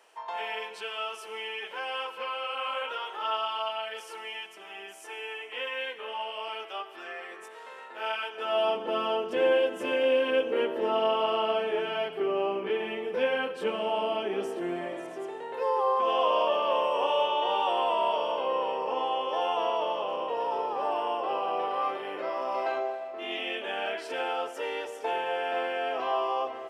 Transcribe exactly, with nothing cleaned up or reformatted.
Angels we have heard on high, sweetly singing o'er the plains, and the mountains in reply, echoing their joyous strains. Gloria in excelsis Deo,